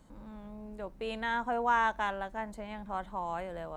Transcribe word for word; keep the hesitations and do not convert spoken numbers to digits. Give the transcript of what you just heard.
เดี๋ยวปีหน้าค่อยว่ากันแล้วกันฉันยังท้อๆอยู่เลย